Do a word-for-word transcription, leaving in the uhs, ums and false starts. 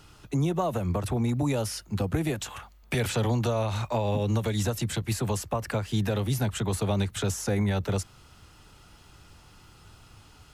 Niebawem Bartłomiej Bujas, dobry wieczór. Pierwsza runda o nowelizacji przepisów o spadkach i darowiznach przegłosowanych przez Sejm, a teraz